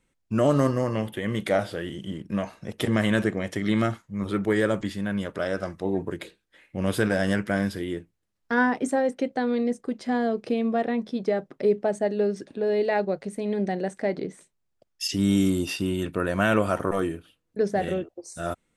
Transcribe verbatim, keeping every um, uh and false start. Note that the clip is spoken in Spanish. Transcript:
No, no, no, no, estoy en mi casa y, y no, es que imagínate con este clima no se puede ir a la piscina ni a playa tampoco porque uno se le daña el plan enseguida. Ah, y sabes que también he escuchado que en Barranquilla eh, pasa los, lo del agua, que se inundan las calles, Sí, sí, el problema de los arroyos. los Eh, arroyos.